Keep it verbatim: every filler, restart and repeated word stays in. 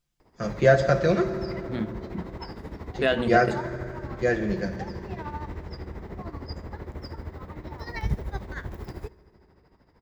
हाँ, प्याज खाते हो ना? प्याज नहीं प्याज खाते। प्याज भी नहीं खाते।